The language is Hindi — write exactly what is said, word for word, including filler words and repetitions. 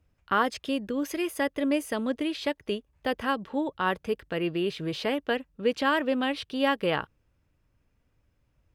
आज के दूसरे सत्र में समुद्री शक्ति तथा भू आर्थिक परिवेश विषय पर विचार विमर्श किया गया।